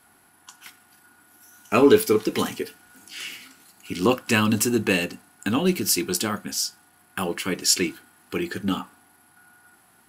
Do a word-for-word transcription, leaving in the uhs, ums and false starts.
Al lifted up the blanket. He looked down into the bed, and all he could see was darkness. Al tried to sleep, but he could not.